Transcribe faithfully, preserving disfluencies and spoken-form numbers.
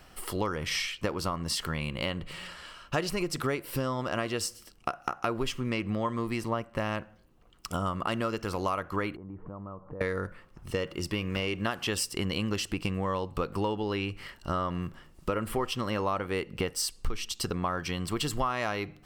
flourish that was on the screen. And I just think it's a great film, and I just I, I wish we made more movies like that. Um, I know that there's a lot of great indie film out there that is being made, not just in the English-speaking world, but globally. Um, but unfortunately, a lot of it gets pushed to the margins, which is why I